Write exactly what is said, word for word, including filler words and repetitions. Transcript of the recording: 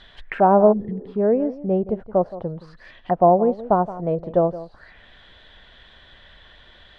Travel and curious native customs have always fascinated us.